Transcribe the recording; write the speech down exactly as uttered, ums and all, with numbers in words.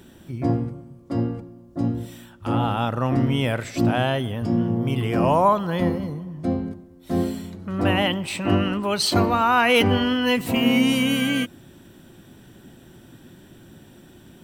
Arum mir stehen Millionen Menschen, wo's weiden viel.